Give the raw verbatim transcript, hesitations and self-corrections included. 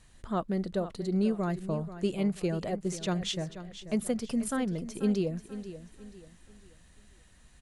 Department adopted a new rifle, the Enfield, at this juncture, and sent a consignment to India.